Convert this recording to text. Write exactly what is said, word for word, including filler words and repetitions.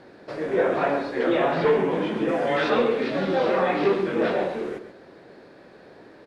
Yeah, I understand. Yeah. So,